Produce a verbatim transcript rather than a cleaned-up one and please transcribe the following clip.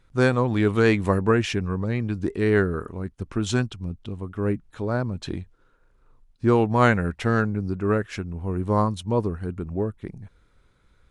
Then only a vague vibration remained in the air, like the presentiment of a great calamity. The old miner turned in the direction where Ivan's mother had been working.